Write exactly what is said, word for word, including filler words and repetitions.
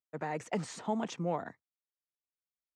bags, and so much more.